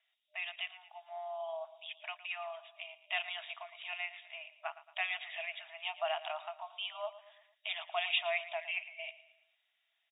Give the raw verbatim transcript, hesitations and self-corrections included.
pero tengo como mis propios eh, términos y condiciones, eh, bah, términos y servicios sería para trabajar conmigo, en los cuales yo establezco, eh,